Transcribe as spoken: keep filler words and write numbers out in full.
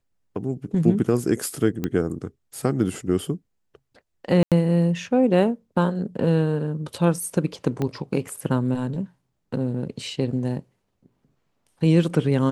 Ama bu, Hı bu hı. biraz ekstra gibi geldi. Sen ne düşünüyorsun? Ee, şöyle ben e, bu tarz tabii ki de bu çok ekstrem yani. Ee, iş yerinde hayırdır yani